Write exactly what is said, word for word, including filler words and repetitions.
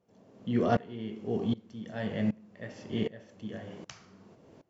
U R A O E T I and S A F T I.